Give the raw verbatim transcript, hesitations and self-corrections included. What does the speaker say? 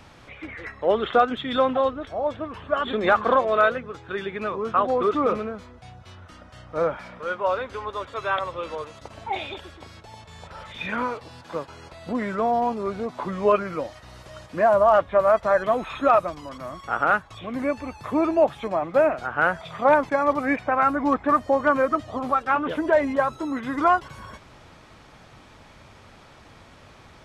Hozir ushladim shu ilonni hozir. Hozir ushladim. Shuni yaqinroq olaylik, bir tirikligini xalq ko'rsin buni. Eh. Qo'yib oling, dumidan ushlab yog'ini qo'yib oling. Ya, bu ilon o'zi kulvar ilon. Men ana archalar tagidan ushladim buni. Aha. Buni men bir ko'rmoqchiman-da. Aha. Fransiyani bir restoranga o'tirib qo'ygan edim, qurbaqani shunday yeyapti mujiklar.